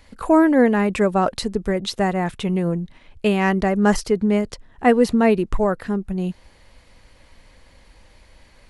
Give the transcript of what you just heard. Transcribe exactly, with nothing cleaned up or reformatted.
The coroner and I drove out to the bridge that afternoon, and I must admit I was mighty poor company.